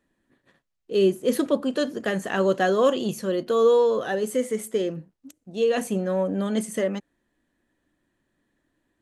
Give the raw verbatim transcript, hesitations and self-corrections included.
Es, es un poquito cansa- agotador y sobre todo a veces este, llegas y no, no necesariamente